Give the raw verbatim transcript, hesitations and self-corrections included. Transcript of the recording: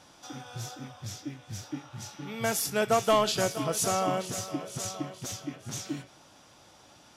مثل داداشت حسن